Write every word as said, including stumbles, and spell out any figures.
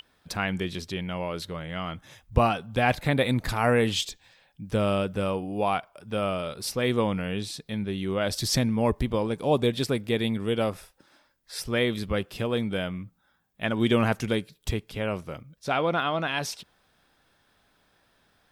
time they just didn't know what was going on. But that kind of encouraged the the the slave owners in the U S to send more people. Like, oh, they're just like getting rid of slaves by killing them, and we don't have to like take care of them. So I wanna I wanna ask you,